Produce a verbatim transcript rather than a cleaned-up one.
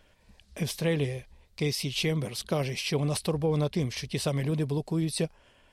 Австралія Кейсі Чемберс каже, що вона стурбована тим, що ті самі люди блокуються